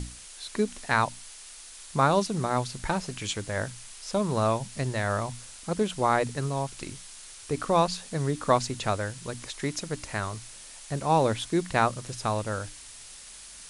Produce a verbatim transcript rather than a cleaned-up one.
Scooped out. Miles and miles of passages are there, some low and narrow, others wide and lofty. They cross and recross each other like the streets of a town, and all are scooped out of the solid earth.